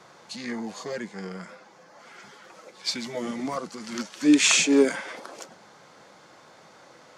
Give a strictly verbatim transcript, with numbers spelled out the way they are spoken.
Киеву, Харькова. седьмое марта две тысячи